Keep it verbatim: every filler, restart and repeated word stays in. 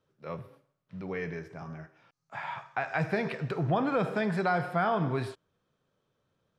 of the way it is down there. I, I think one of the things that I found was